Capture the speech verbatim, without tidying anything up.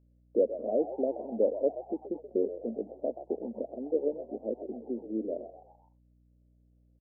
Der Preis lag an der Ostseeküste und umfasste unter anderem die Halbinsel Jela.